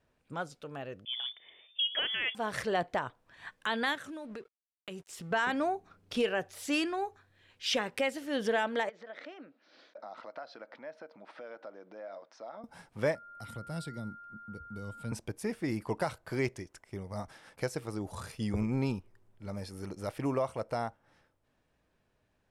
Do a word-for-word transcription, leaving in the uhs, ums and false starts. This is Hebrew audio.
מה זאת אומרת? והחלטה. אנחנו הצבענו כי רצינו שהכסף יוזרם לאזרחים. ההחלטה של הכנסת מופרת על ידי האוצר, והחלטה שגם באופן ספציפי היא כל כך קריטית, כאילו הכסף הזה הוא חיוני למשק, זה, זה אפילו לא החלטה